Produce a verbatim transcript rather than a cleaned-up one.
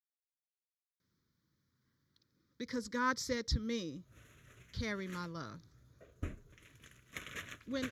Because God said to me, carry my love. When